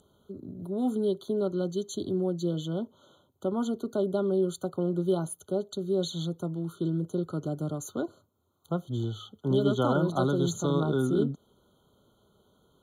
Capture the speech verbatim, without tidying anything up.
głównie kino dla dzieci i młodzieży, to może tutaj damy już taką gwiazdkę. Czy wiesz, że to był film tylko dla dorosłych? No widzisz, nie, nie wiedziałem, ale wiesz co...